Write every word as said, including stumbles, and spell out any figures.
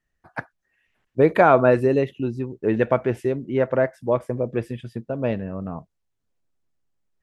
Vem cá, mas ele é exclusivo. Ele é pra P C e é pra Xbox, tem pra PlayStation cinco também, né? Ou não?